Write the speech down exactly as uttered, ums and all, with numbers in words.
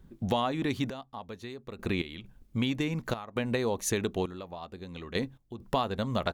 വായുരഹിത അപചയ പ്രക്രിയയിൽ methane carbon dye oxide പോലുള്ള വാതകങ്ങളുടെ ഉത്പാദനം നടക്കും.